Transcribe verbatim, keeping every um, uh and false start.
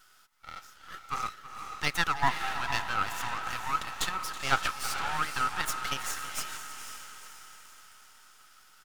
But they did a lot more with it than I thought they would. In terms of the actual story, there are bits and pieces